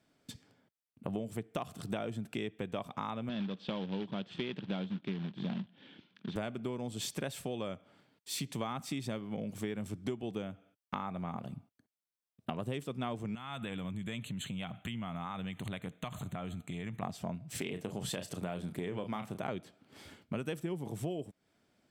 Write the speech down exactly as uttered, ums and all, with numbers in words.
dat we ongeveer tachtigduizend keer per dag ademen. En dat zou hooguit veertigduizend keer moeten zijn. Dus we hebben door onze stressvolle situaties hebben we ongeveer een verdubbelde ademhaling. Nou, wat heeft dat nou voor nadelen? Want nu denk je misschien, ja prima, dan adem ik toch lekker tachtigduizend keer in plaats van veertig of zestigduizend keer. Wat maakt het uit? Maar dat heeft heel veel gevolgen.